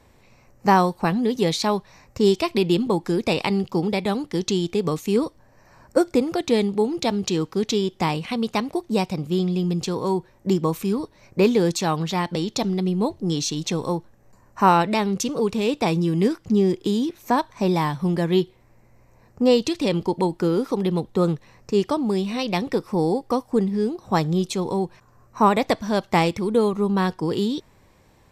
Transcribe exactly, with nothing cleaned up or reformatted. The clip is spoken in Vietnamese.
Vào khoảng nửa giờ sau, thì các địa điểm bầu cử tại Anh cũng đã đón cử tri tới bỏ phiếu. Ước tính có trên bốn trăm triệu cử tri tại hai mươi tám quốc gia thành viên Liên minh châu Âu đi bỏ phiếu để lựa chọn ra bảy trăm năm mươi mốt nghị sĩ châu Âu. Họ đang chiếm ưu thế tại nhiều nước như Ý, Pháp hay là Hungary. Ngay trước thềm cuộc bầu cử không đầy một tuần, thì có mười hai đảng cực hữu có khuynh hướng hoài nghi châu Âu. Họ đã tập hợp tại thủ đô Roma của Ý.